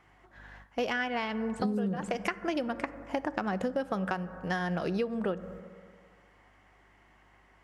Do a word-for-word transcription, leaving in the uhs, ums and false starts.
a i làm xong rồi nó sẽ cắt, nói chung là cắt hết tất cả mọi thứ, cái phần còn uh, nội dung rồi